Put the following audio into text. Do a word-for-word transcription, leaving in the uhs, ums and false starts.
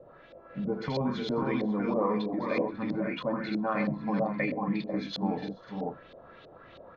The tallest building in the world is eight hundred twenty-nine point eight meters tall.